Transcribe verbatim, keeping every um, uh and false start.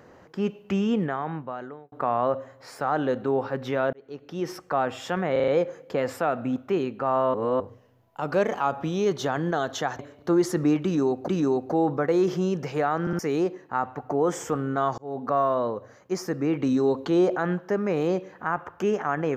कि टी नाम वालों का साल दो हज़ार इक्कीस का समय कैसा बीतेगा। अगर आप ये जानना चाहें तो इस वीडियो को बड़े ही ध्यान से आपको सुनना होगा। इस वीडियो के अंत में आपके आने